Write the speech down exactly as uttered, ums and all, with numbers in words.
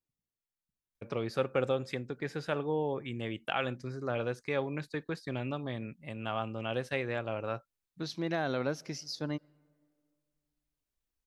retrovisor, perdón, siento que eso es algo inevitable, entonces la verdad es que aún no estoy cuestionándome en, en abandonar esa idea, la verdad. Pues mira, la verdad es que sí suena